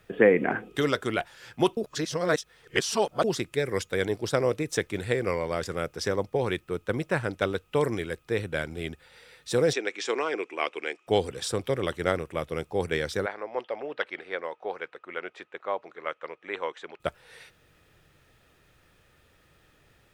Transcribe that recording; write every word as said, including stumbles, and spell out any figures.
seinään. Kyllä, kyllä. Mutta siis on uusi kerrosta, ja niin kuin sanoit itsekin heinolalaisena, että siellä on pohdittu, että mitähän tälle tornille tehdään, niin se on ensinnäkin se on ainutlaatuinen kohde. Se on todellakin ainutlaatuinen kohde, ja siellähän on monta muutakin hienoa kohdetta, kyllä nyt sitten kaupunki laittanut lihoiksi, mutta